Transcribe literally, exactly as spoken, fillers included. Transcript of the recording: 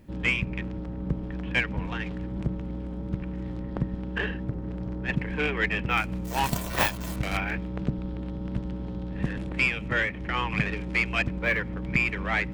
being at considerable length. Mister Hoover does not want to testify and feels very strongly that it would be much better for me to write